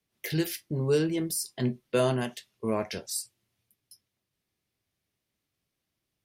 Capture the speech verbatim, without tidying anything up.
Clifton Williams and Bernard Rogers.